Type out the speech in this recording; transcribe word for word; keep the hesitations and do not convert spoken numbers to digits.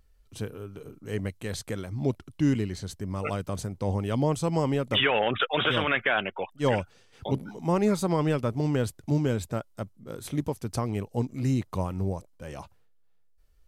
se ei mene keskelle, mutta tyylillisesti mä laitan sen tohon. Ja mä oon samaa mieltä. Joo, on se, on se semmoinen käännekohta. Joo, mutta mä oon ihan samaa mieltä, että mun mielestä, mun mielestä Slip of the Tongueilla on liikaa nuotteja.